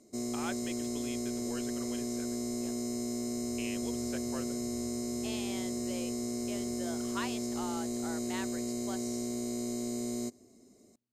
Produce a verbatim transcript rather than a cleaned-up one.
odds makers believe that the Warriors are going to win in seven. Yeah. And what was the second part of that? And they, and the highest odds are Mavericks plus